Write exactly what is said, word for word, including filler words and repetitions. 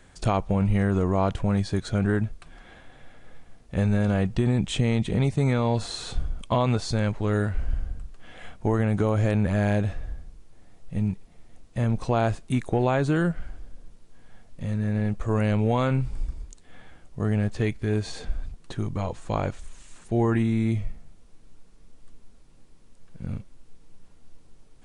top one here, the raw twenty-six hundred. And then I didn't change anything else on the sampler. We're going to go ahead and add an M-class equalizer, and then in param one we're going to take this to about five forty.